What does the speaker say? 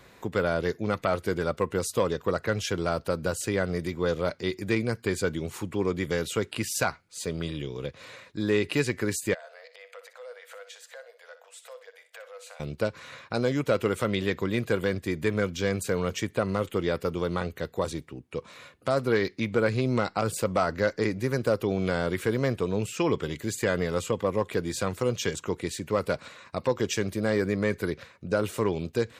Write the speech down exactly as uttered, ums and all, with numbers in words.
recuperare una parte della propria storia, quella cancellata da sei anni di guerra, ed è in attesa di un futuro diverso e chissà se migliore. Le chiese cristiane, e in particolare i francescani della Custodia di Terrasanta, hanno aiutato le famiglie con gli interventi d'emergenza in una città martoriata dove manca quasi tutto. Padre Ibrahim Al-Sabag è diventato un riferimento non solo per i cristiani e la sua parrocchia di San Francesco, che è situata a poche centinaia di metri dal fronte,